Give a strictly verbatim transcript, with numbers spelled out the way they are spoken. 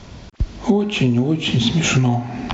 очень очень смешно.